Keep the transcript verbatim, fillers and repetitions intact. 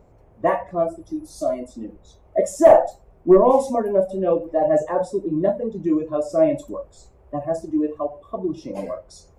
That constitutes science news. Except, we're all smart enough to know that that has absolutely nothing to do with how science works. That has to do with how publishing works.